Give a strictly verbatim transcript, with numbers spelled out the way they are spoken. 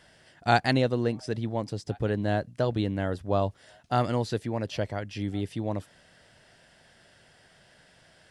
Uh, any other links that he wants us to put in there, they'll be in there as well. Um, and also, if you want to check out Juvie, if you want to